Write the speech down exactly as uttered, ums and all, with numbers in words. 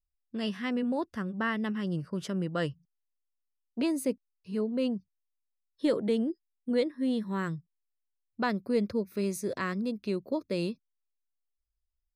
ngày hai mươi mốt tháng ba năm hai nghìn không trăm mười bảy. Biên dịch Hiếu Minh. Hiệu đính Nguyễn Huy Hoàng. Bản quyền thuộc về dự án nghiên cứu quốc tế.